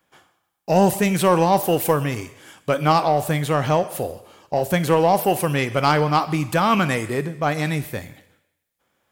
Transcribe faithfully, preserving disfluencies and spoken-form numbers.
All things are lawful for me, but not all things are helpful. All things are lawful for me, but I will not be dominated by anything.